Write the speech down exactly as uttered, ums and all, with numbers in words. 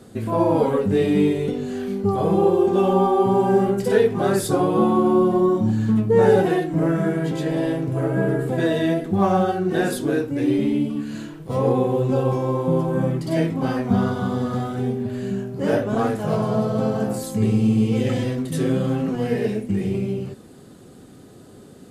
before thee. O Lord, take my soul, let it merge in perfect oneness with thee. O Lord, take my mind, let my thoughts be in tune with thee.